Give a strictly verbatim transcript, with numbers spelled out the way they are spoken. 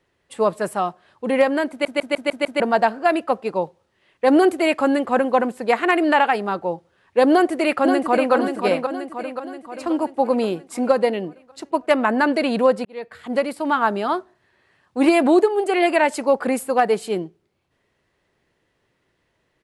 주옵소서. 우리 렘넌트들마다 흑암이 꺾이고 렘넌트들이 걷는 걸음걸음 속에 하나님 나라가 임하고 렘넌트들이 걷는 걸음걸음 속에 천국 복음이 증거되는 축복된 만남들이 이루어지기를 간절히 소망하며 우리의 모든 문제를 해결하시고 그리스도가 되신